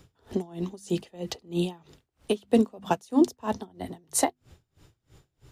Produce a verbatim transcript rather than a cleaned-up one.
neuen Musikwelt näher. Ich bin Kooperationspartnerin der N M Z